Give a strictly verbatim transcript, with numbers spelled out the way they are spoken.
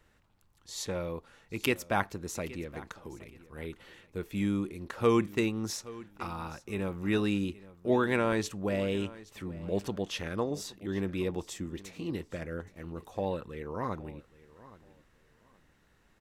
So it gets back to this idea of encoding, right? If you encode things uh, in a really organized way through multiple channels, you're going to be able to retain it better and recall it later on when you